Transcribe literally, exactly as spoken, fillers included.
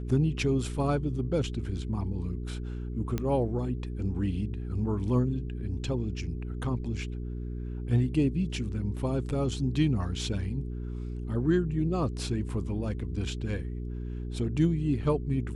Then he chose five of the best of his Mamelukes, who could all write and read and were learned, intelligent, accomplished, and he gave each of them five thousand dinars, saying, I reared you not save for the like of this day, so do ye help me